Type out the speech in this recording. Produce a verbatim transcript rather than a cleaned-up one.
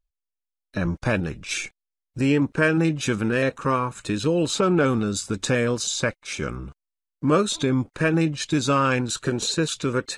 Empennage. The empennage of an aircraft is also known as the tail section. Most empennage designs consist of a